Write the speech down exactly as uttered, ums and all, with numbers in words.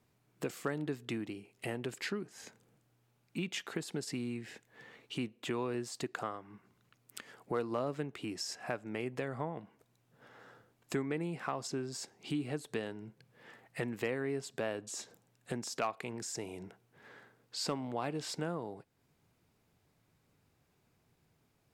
the friend of duty and of truth. Each Christmas Eve he joys to come, where love and peace have made their home. Through many houses he has been, and various beds and stockings seen, some white as snow